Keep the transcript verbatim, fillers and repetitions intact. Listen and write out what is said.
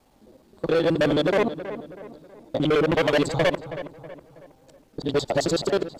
Put it in the middle, and you move it over the top. You just assist it.